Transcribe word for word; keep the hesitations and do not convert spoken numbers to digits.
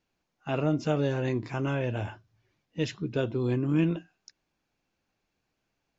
Arrantzalearen kanabera ezkutatu genuen.